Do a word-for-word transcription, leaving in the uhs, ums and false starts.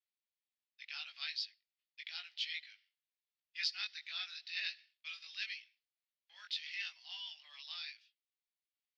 The God of Isaac, the God of Jacob. He is not the God of the dead, but of the living, for to him all are alive.